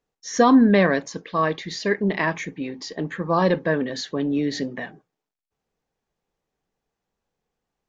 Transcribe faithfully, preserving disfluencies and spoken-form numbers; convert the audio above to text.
Some merits apply to certain attributes and provide a bonus when using them.